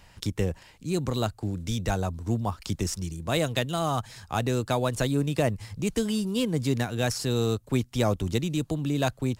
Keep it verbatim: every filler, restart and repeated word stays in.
kita, ia berlaku di dalam rumah kita sendiri. Bayangkanlah, ada kawan saya ni kan, dia teringin aja nak rasa kuih tiaw tu. Jadi dia pun belilah kuih